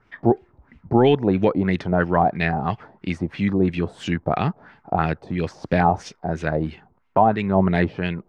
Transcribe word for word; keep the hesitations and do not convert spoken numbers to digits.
Broadly, what you need to know right now is if you leave your super uh, to your spouse as a binding nomination